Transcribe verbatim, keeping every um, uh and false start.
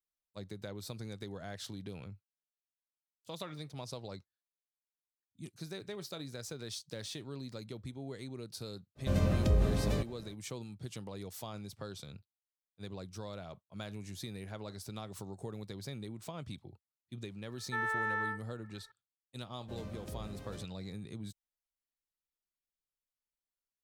Like that that was something that they were actually doing. So I started to think to myself, like, because there, there were studies that said that, sh- that shit really, like, yo, people were able to, to pinpoint where somebody was. They would show them a picture and be like, yo, find this person. And they would, like, draw it out. Imagine what you've seen. They'd have, like, a stenographer recording what they were saying. They would find people. People they've never seen before, never even heard of, just in an envelope, yo, find this person. Like, and it was